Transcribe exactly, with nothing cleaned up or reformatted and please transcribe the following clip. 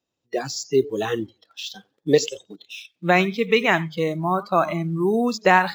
دست بلندی داشتن مثل خودش. و اینکه بگم که ما تا امروز در